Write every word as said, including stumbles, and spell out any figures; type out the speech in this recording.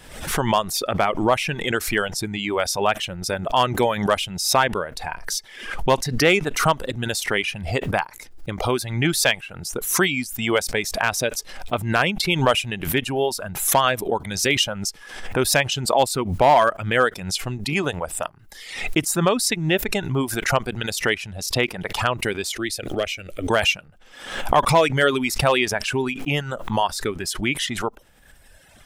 for months about Russian interference in the U S elections and ongoing Russian cyber attacks. Well, today the Trump administration hit back, imposing new sanctions that freeze the U S-based assets of nineteen Russian individuals and five organizations. Those sanctions also bar Americans from dealing with them. It's the most significant move the Trump administration has taken to counter this recent Russian aggression. Our colleague Mary Louise Kelly is actually in Moscow this week. She's reporting